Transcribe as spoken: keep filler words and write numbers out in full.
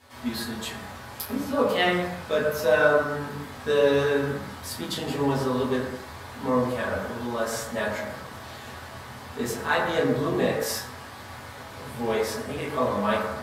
usage. It was okay, but um, the speech engine was a little bit more mechanical, a little less natural. This I B M Bluemix voice, I think they call it Michael,